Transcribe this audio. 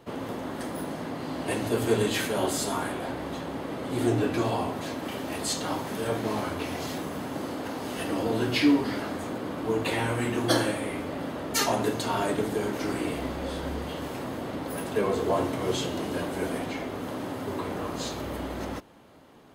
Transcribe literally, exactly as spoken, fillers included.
And the village fell silent. Even the dogs had stopped their barking. And all the children were carried away on the tide of their dreams. There was one person in that village